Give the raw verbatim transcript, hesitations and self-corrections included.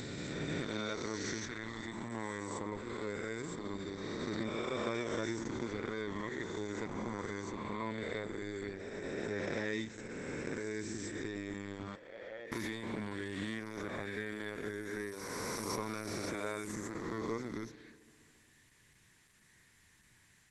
En la traducción sería algo así como el zoológico de redes, donde hay varios tipos de redes, ¿no? Que pueden ser como redes económicas, redes de likes, redes, este, pues bien, como de virus, de pandemia, redes de personas, sociedades, y esas cosas. Entonces,